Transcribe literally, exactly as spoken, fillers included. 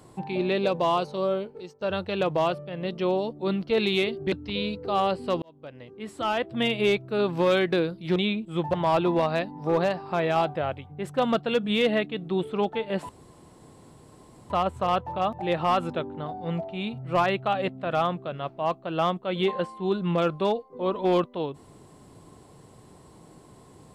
चमकीले लिबास और इस तरह के लिबास पहने जो उनके लिए बेटी का सबब बने। इस आयत में एक वर्ड यूनी जुबान हुआ है, वो है हयादारी। इसका मतलब ये है कि दूसरों के साथ साथ का लिहाज रखना, उनकी राय का एहतराम करना। पाक कलाम का ये असूल मर्दों और औरतों